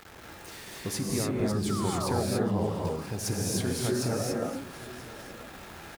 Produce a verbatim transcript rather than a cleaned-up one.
The C P R business reporter Sarah Hall has submitted certified